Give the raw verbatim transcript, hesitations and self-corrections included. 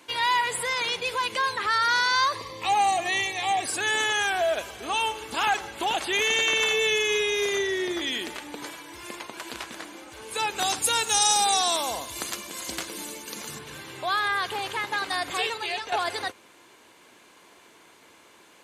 二二四一定会更好。二零二四龙潭夺旗，赞哦赞哦！哇，可以看到呢，台中的烟火真的。